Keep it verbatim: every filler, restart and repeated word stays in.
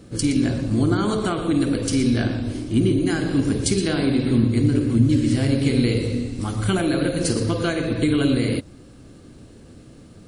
പറ്റിയില്ല, മൂന്നാമത്തെ ആൾക്കും ഇന്നെ പറ്റിയില്ല, ഇനി ഇന്നാർക്കും പറ്റില്ലായിരിക്കും എന്നൊരു കുഞ്ഞ് വിചാരിക്കല്ലേ. മക്കളല്ലേ, അവരൊക്കെ ചെറുപ്പക്കാരെ കുട്ടികളല്ലേ.